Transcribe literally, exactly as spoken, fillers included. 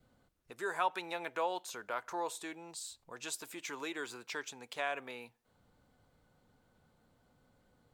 If you're helping young adults or doctoral students or just the future leaders of the Church in the Academy,